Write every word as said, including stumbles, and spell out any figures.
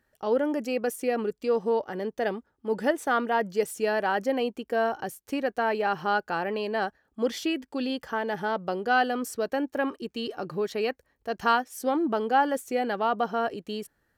औरङ्गजेबस्य मृत्योः अनन्तरं मुघल् साम्राज्यस्य राजनैतिक अस्थिरतायाः कारणेन मुर्शिद् कुली खानः बङ्गालं स्वतन्त्रम् इति अघोषयत् तथा स्वं बङ्गालस्य नवाबः इति।